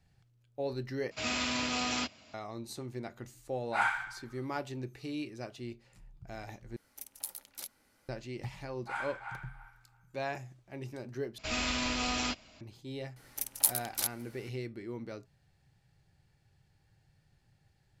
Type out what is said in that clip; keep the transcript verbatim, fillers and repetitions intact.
or the drip uh, on something that could fall off. So if you imagine the P is actually uh, if it's actually held up there, anything that drips in here uh, and a bit here, but you won't be able to